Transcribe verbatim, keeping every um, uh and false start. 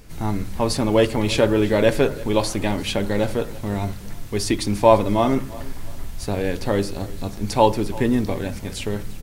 Um, obviously on the weekend we showed really great effort. We lost the game, we showed great effort. We're um, we're six and five at the moment. So yeah, Terry's uh, entitled to his opinion, but we don't think it's true.